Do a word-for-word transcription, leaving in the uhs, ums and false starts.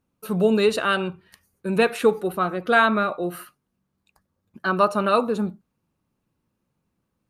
verbonden is aan een webshop of aan reclame of aan wat dan ook. Dus een